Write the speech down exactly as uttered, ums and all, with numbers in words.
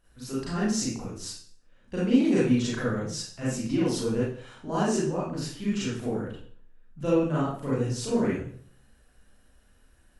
is the time sequence. The meaning of each occurrence, as he deals with it, lies in what was future for it, though not for the historian.